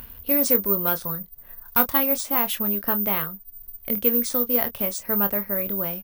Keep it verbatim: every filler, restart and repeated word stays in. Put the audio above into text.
Here's your blue muslin. I'll tie your sash when you come down." And giving Sylvia a kiss, her mother hurried away.